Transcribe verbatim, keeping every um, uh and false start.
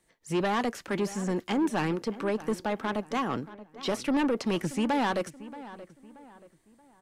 ZBiotics produces an enzyme to break this byproduct down. Just remember to make ZBiotics